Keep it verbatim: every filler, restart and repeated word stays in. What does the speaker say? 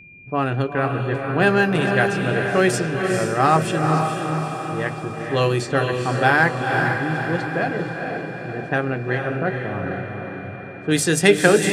fun and hooking up with different women. He's got some other choices, other options. The ex is slowly starting to come back, and he's just better. And it's having a great effect on him. So he says, hey, coach.